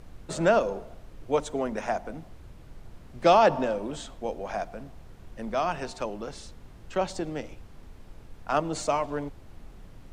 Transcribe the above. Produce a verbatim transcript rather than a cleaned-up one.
know what's going to happen. God knows what will happen. And God has told us, trust in me. I'm the sovereign